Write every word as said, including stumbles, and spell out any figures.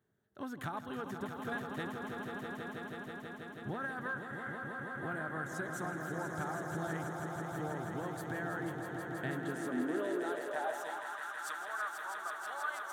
That wasn't Copley with the defense. Whatever. Whatever. Six on four power play for Wilkes-Barre and just some real nice passing.